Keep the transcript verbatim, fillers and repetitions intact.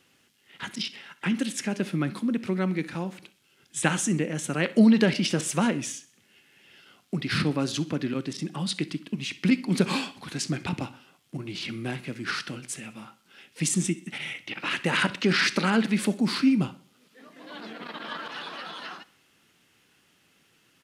Hat sich Eintrittskarte für mein Comedy-Programm gekauft, saß in der ersten Reihe, ohne dass ich das weiß. Und die Show war super, die Leute sind ausgetickt und ich blicke und sage, oh Gott, das ist mein Papa. Und ich merke, wie stolz er war. Wissen Sie, der, der hat gestrahlt wie Fukushima.